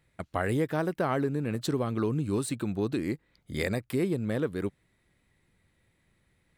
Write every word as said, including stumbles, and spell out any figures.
பழைய காலத்து ஆளுன்னு நினைச்சுருவாங்களோன்னு யோசிக்கும் போது எனக்கே என் மேல வெறுப்பா